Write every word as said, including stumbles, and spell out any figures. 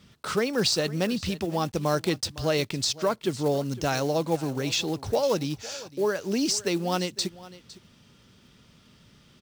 Kramer said many people want the market to play a constructive role in the dialogue over racial equality, or at least they want it to